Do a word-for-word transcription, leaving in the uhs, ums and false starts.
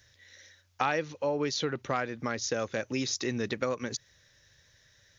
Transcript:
I've always sort of prided myself, at least in the development